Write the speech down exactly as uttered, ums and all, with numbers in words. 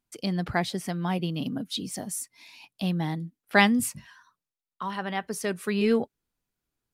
in the precious and mighty name of Jesus. Amen. Friends, I'll have an episode for you